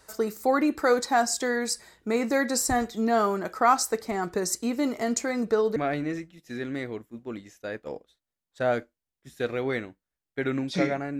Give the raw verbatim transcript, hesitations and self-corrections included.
Roughly forty protesters made their dissent known across the campus, even entering buildings. Imagínese que usted es el mejor futbolista de todos. O sea, que usted es re bueno, pero nunca sí. gana